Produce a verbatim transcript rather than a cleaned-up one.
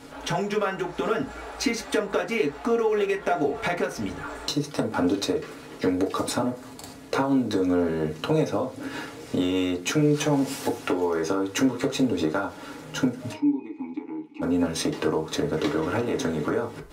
정주 만족도는 칠십 점까지 끌어올리겠다고 밝혔습니다. 시스템 반도체, 융복합 산업 타운 등을 통해서 이 충청북도에서 충북 혁신도시가 충북의 경제를 견인할 수 있도록 저희가 노력을 할 예정이고요.